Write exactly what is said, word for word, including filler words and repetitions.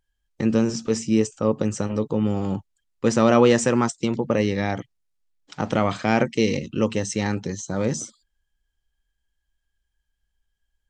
Entonces, pues sí he estado pensando como, pues ahora voy a hacer más tiempo para llegar a trabajar que lo que hacía antes, ¿sabes?